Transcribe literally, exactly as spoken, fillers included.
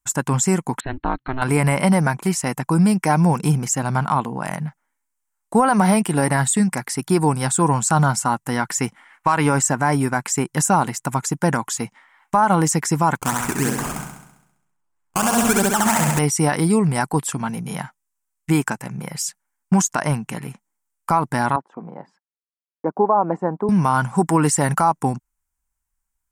ostetun sirkuksen takana lienee enemmän kliseitä kuin minkään muun ihmiselämän alueen. Kuolema henkilöidään synkäksi kivun ja surun sanansaattajaksi, varjoissa väijyväksi ja saalistavaksi pedoksi, vaaralliseksi varkaaksi yöllä. Annateisia ja julmia kutsumanimiä. Viikatemies, musta enkeli, kalpea ratsumies. Ja kuvaamme sen tummaan, hupulliseen kaapuun